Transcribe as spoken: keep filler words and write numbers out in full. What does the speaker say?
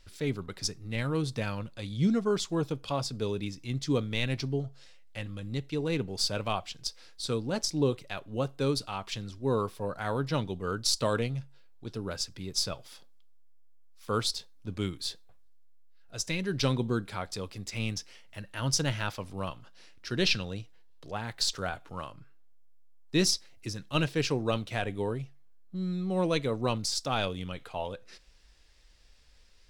favor because it narrows down a universe worth of possibilities into a manageable and manipulatable set of options. So let's look at what those options were for our jungle bird, starting with the recipe itself. First, the booze. A standard jungle bird cocktail contains an ounce and a half of rum, traditionally blackstrap rum. This is an unofficial rum category, more like a rum style you might call it.